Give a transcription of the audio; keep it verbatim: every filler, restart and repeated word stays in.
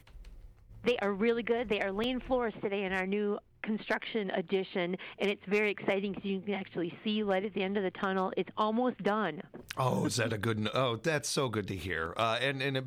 They are really good. They are laying floors today in our new construction addition, and it's very exciting because you can actually see light at the end of the tunnel. It's almost done. Oh, is that a good? Oh, that's so good to hear. Uh, and and